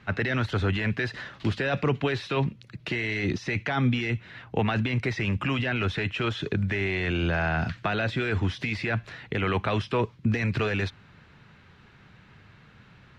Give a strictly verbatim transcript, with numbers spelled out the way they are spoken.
materia a nuestros oyentes, usted ha propuesto que se cambie, o más bien que se incluyan los hechos del uh, Palacio de Justicia, el Holocausto, dentro del